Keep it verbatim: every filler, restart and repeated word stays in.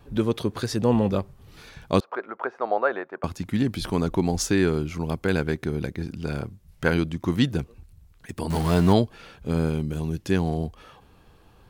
de votre précédent mandat ? Alors, le précédent mandat, il a été particulier puisqu'on a commencé, je vous le rappelle, avec la, la période du Covid. Et pendant un an, euh, ben, on était en,